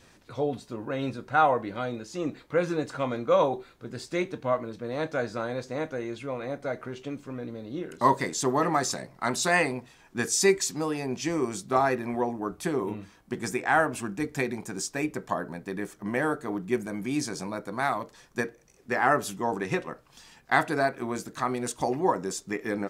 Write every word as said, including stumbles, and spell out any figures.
holds the reins of power behind the scene. Presidents come and go, but the State Department has been anti-Zionist, anti-Israel, and anti-Christian for many, many years. Okay, so what am I saying? I'm saying that six million Jews died in World War Two mm. because the Arabs were dictating to the State Department that if America would give them visas and let them out, that the Arabs would go over to Hitler. After that, it was the Communist Cold War. This, the, and